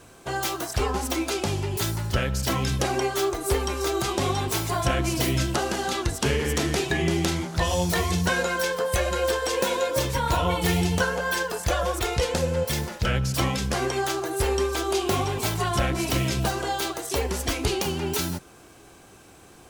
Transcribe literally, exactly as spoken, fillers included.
Text me. Text me. Baby, call me. Call me. Text me. Text me.